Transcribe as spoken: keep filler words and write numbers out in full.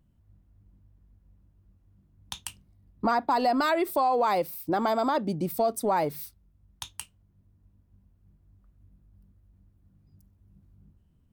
My paale marry four wife, na my mama be the fourth wife.